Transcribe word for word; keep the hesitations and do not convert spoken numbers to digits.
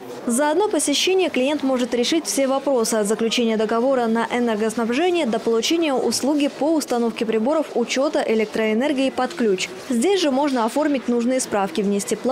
За одно посещение клиент может решить все вопросы от заключения договора на энергоснабжение до получения услуги по установке приборов учета электроэнергии под ключ. Здесь же можно оформить нужные справки, внести плату